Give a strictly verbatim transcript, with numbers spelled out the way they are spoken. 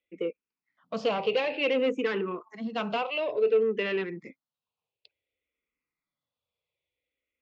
Te- O sea, que cada vez que querés decir algo, tenés que cantarlo o que todo el mundo te lea la mente.